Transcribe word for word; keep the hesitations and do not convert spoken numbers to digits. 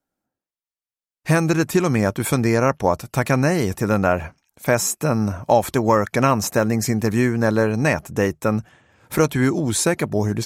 Händer det till och med att du funderar på att tacka nej till den där festen, afterworken, anställningsintervjun eller nätdejten för att du är osäker på hur det